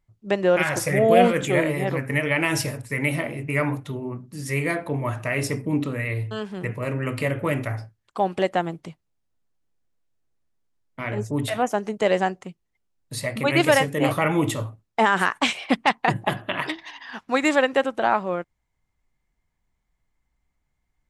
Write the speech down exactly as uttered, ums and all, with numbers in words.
vendedores Ah, con se le puede mucho retirar, eh, dinero. retener ganancias. Tenés, eh, digamos, tú llega como hasta ese punto de, de Ujú, poder bloquear cuentas. completamente. A la Es, es pucha. bastante interesante. O sea que Muy no hay que hacerte diferente, enojar mucho. ajá, muy diferente a tu trabajo, ¿verdad?